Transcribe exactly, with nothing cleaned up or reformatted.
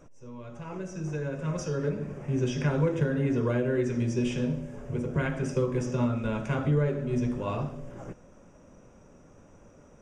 So uh, Thomas is a, Thomas Urban. He's a Chicago attorney, he's a writer, he's a musician with a practice focused on uh, copyright and music law.